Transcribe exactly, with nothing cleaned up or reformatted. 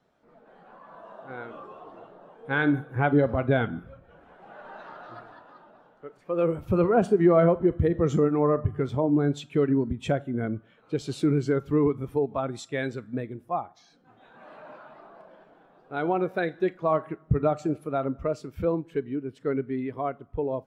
uh, and Javier Bardem. But for the, for the rest of you, I hope your papers are in order because Homeland Security will be checking them just as soon as they're through with the full body scans of Megan Fox. I want to thank Dick Clark Productions for that impressive film tribute. It's going to be hard to pull off